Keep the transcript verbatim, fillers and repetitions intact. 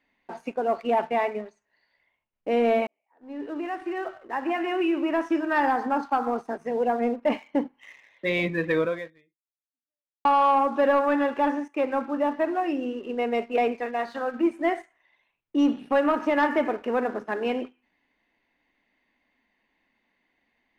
psicología hace años. Eh, hubiera sido, a día de hoy hubiera sido una de las más famosas, seguramente. Sí, de seguro que sí. Oh, pero bueno, el caso es que no pude hacerlo y, y me metí a International Business y fue emocionante porque, bueno, pues también